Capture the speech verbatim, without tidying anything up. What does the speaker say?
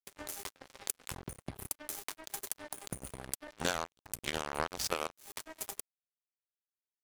Now, you're gonna run a setup.